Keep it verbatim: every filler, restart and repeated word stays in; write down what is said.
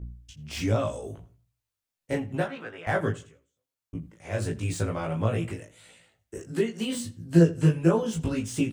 Joe, and not even the average Joe who has a decent amount of money, could, the, these the the nosebleed seats